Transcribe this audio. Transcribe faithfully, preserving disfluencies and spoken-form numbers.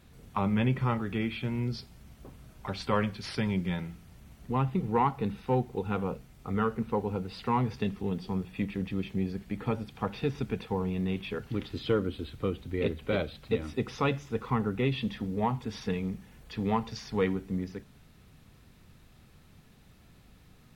Uh, many congregations are starting to sing again. Well, I think rock and folk will have a, American folk will have the strongest influence on the future of Jewish music because it's participatory in nature. Which the service is supposed to be at it, its best. It yeah. excites the congregation to want to sing, to want to sway with the music.